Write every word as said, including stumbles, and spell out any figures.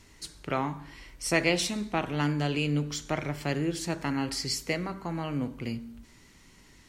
però segueixen parlant de Linux per referir-se tant al sistema com al nucli.